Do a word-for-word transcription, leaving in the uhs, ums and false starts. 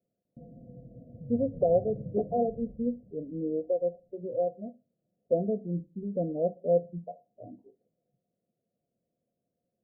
Dieses Baurecht wird allerdings nicht dem Neobarok zugeordnet, sondern dem Stil der norddeutschen Backsteingotik.